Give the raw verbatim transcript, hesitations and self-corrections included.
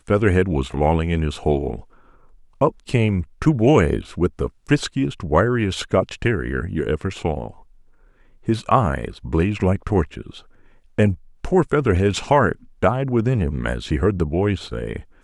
Featherhead was lolling in his hole. Up came two boys with the friskiest, wiriest Scotch terrier you ever saw. His eyes blazed like torches, and poor Featherhead's heart died within him as he heard the boys say,